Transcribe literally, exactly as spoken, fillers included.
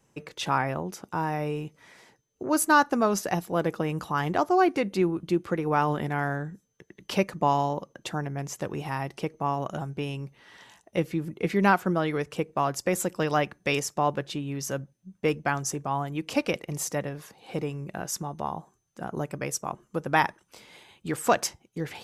child. I was not the most athletically inclined, although I did do do pretty well in our kickball tournaments that we had. Kickball um, being, if you if you're not familiar with kickball, it's basically like baseball, but you use a big bouncy ball and you kick it instead of hitting a small ball uh, like a baseball with a bat. Your foot, your